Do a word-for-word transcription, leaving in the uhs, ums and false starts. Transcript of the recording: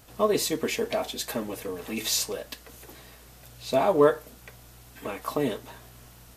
All these Super Sure pouches come with a relief slit. So I work my clamp